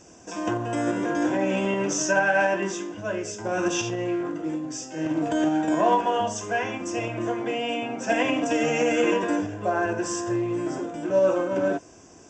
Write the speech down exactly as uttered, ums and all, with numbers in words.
The pain inside is replaced by the shame of being stained, almost fainting from being tainted by the stains of blood.